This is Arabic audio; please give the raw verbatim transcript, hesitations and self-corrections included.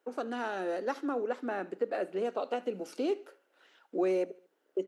معروفة إنها لحمة ولحمة بتبقى اللي هي تقطيعة البفتيك، وبت